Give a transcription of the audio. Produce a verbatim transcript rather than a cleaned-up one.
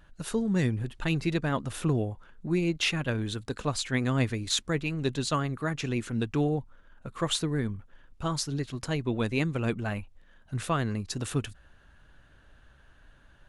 The full moon had painted about the floor weird shadows of the clustering ivy, spreading the design gradually from the door, across the room, past the little table where the envelope lay, and finally to the foot of